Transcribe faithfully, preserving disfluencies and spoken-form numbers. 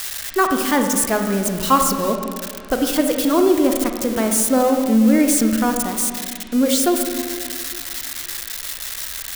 Not because discovery is impossible, but because it can only be effected by a slow and wearisome process in which so